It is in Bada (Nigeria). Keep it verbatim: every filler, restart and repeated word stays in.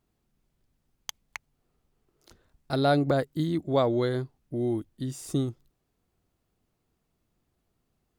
Alangba i wawe wu isi.